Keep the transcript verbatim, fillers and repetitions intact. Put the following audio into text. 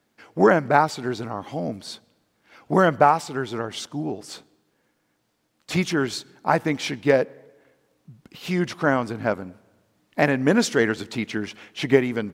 We're ambassadors in our homes. We're ambassadors at our schools. Teachers, I think, should get huge crowns in heaven. And administrators of teachers should get even